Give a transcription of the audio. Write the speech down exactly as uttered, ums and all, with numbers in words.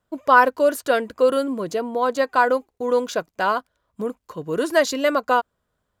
तूं parkour stunt करून म्हजे मोजे काडून उडोवंक शकता म्हूण खबरूच नाशिल्लें म्हाका.